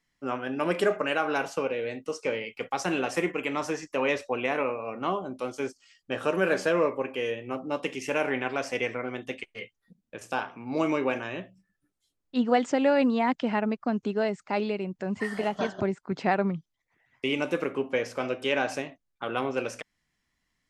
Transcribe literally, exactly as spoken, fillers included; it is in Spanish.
No me, no me quiero poner a hablar sobre eventos que, que pasan en la serie porque no sé si te voy a spoilear o no, entonces mejor me reservo porque no, no te quisiera arruinar la serie, realmente que está muy muy buena, ¿eh? Igual solo venía a quejarme contigo de Skyler, entonces gracias por escucharme. Sí, no te preocupes, cuando quieras, ¿eh? Hablamos de las